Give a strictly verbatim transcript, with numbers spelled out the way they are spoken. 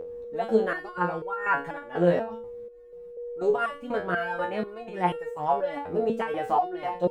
แล้วคือนายต้องอารวาสขนาดนั้นเลยเหรอรู้ป่ะที่มันมาวันนี้มันไม่มีแรงจะซ้อมเลยไม่มีใจจะซ้อมเลย